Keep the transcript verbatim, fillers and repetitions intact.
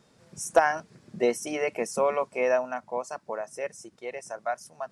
Stan decide que solo queda una cosa por hacer si quiere salvar su matrimonio.